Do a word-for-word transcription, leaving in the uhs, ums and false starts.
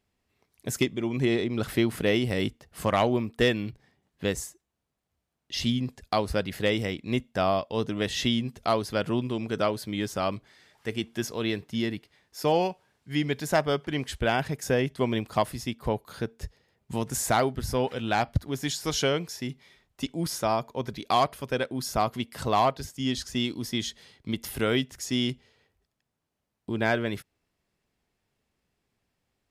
Es gibt mir unheimlich viel Freiheit, vor allem dann, wenn es scheint, als wäre die Freiheit nicht da, oder wenn es scheint, als wäre rundum alles mühsam, dann gibt es Orientierung. So, wie mir das eben jemand im Gespräch gesagt hat, wo wir im Kaffee sind gehockt, wo das selber so erlebt. Und es war so schön gewesen, die Aussage oder die Art von dieser Aussage, wie klar das die war, und sie war mit Freude gewesen. Und dann, wenn ich